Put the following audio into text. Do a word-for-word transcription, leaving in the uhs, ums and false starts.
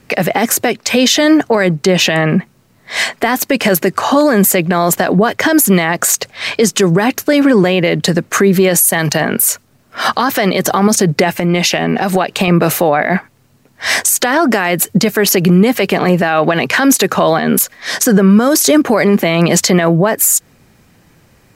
of expectation or addition. That's because the colon signals that what comes next is directly related to the previous sentence. Often it's almost a definition of what came before. Style guides differ significantly, though, when it comes to colons, so the most important thing is to know what